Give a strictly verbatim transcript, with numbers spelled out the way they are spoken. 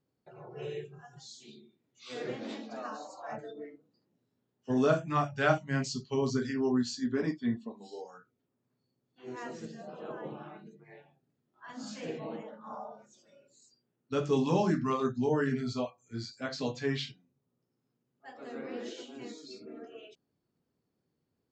and a wave of the sea, driven and tossed by the wind. For let not that man suppose that he will receive anything from the Lord. He has a double-minded man, unstable in all his ways. Let the lowly brother glory in his, his exaltation. Let the rich in his humiliation.